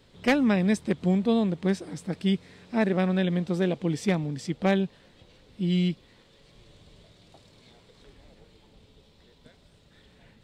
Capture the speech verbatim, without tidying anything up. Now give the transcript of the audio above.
Calma en este punto donde pues hasta aquí arribaron elementos de la policía municipal y